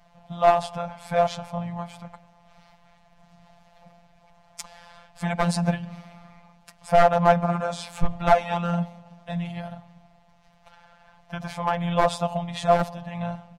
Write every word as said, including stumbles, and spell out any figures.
laatste versen van uw hoofdstuk. Filippenzen drie. Verder, mijn broeders, verblij jullie in de Heer. Dit is voor mij niet lastig om diezelfde dingen